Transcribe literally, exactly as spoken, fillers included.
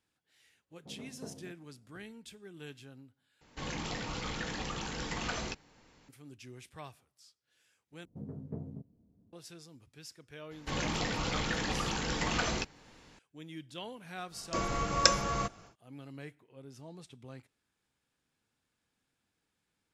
What Jesus did was bring to religion from the Jewish prophets. When Catholicism, Episcopalian, when you don't have self, I'm going to make what is almost a blank